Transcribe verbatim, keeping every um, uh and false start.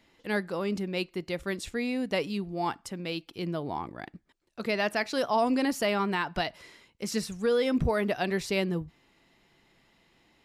and are going to make the difference for you that you want to make in the long run. Okay, that's actually all I'm going to say on that, but it's just really important to understand the